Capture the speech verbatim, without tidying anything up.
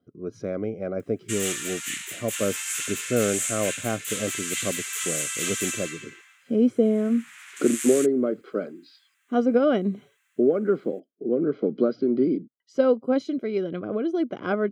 with Sammy, and I think he will help us discern how a pastor enters the public square with integrity. Hey, Sam. Good morning, my friends. How's it going? Wonderful. Wonderful. Blessed indeed. So, question for you then. What is like the average